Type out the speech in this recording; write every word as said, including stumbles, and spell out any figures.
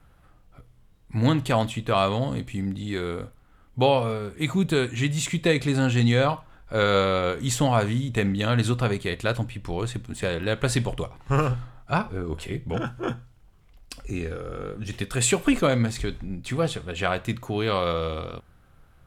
moins de quarante-huit heures avant, et puis il me dit euh, bon, euh, écoute, euh, j'ai discuté avec les ingénieurs, euh, ils sont ravis, ils t'aiment bien, les autres avaient qu'à être là, tant pis pour eux, c'est, c'est, la place est pour toi. Ah, euh, ok, bon. Et euh, j'étais très surpris quand même, parce que tu vois, j'ai, j'ai arrêté de courir euh,